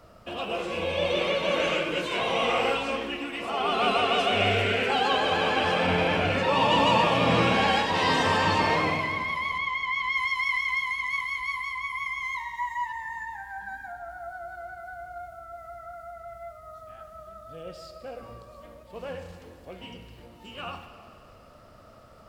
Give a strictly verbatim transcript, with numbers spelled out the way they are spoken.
Scherzo de follia